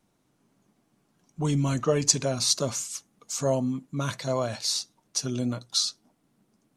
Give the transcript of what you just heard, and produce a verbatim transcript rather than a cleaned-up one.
We migrated our stuff from Mac O S to Linux.